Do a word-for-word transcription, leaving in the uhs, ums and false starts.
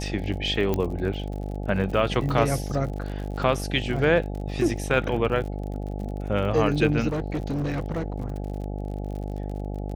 sivri bir şey olabilir. Hani daha çok kas yaprak. kas gücü Aynen. ve fiziksel olarak e, harcadığın... Elinde mızrak, götünde yaprak mı?